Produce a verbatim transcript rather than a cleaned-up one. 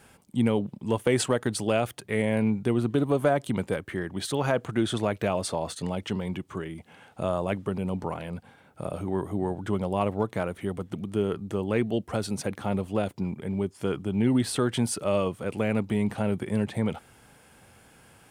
you know, LaFace Records left, and there was a bit of a vacuum at that period. We still had producers like Dallas Austin, like Jermaine Dupri, uh, like Brendan O'Brien, uh, who were who were doing a lot of work out of here. But the the, the label presence had kind of left, and, and with the, the new resurgence of Atlanta being kind of the entertainment